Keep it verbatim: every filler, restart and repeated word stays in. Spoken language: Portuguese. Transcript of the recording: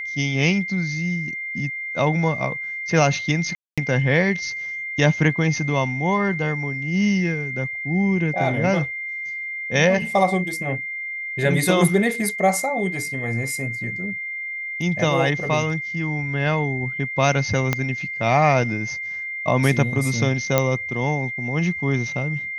quinhentos e, e alguma, al- sei lá, acho que quinhentos e cinquenta hertz, que é a frequência do amor, da harmonia, da cura, tá ligado? Caramba, nunca ouvi É, falar sobre isso, não. Já vi sobre então, os benefícios para a saúde, assim, mas nesse sentido é então, novo aí para mim. falam que o mel repara as células danificadas, aumenta a Sim, produção sim. de célula-tronco, um monte de coisa, sabe?